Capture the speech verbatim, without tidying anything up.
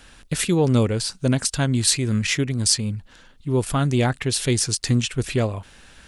If you will notice, the next time you see them shooting a scene, you will find the actors' faces tinged with yellow.